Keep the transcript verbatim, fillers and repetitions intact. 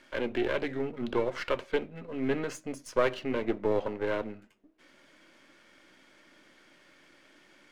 eine Beerdigung im Dorf stattfinden und mindestens zwei Kinder geboren werden.